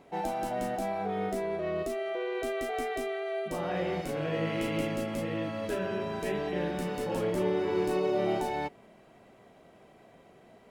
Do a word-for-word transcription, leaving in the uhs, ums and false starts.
My grace is sufficient for you.